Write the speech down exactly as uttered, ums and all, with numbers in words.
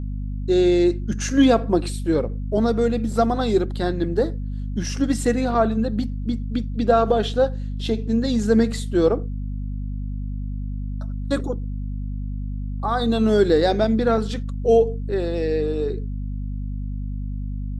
e, üçlü yapmak istiyorum. Ona böyle bir zaman ayırıp kendimde üçlü bir seri halinde bit bit bit bir daha başla şeklinde izlemek istiyorum. Tek o, aynen öyle. Yani ben birazcık o e,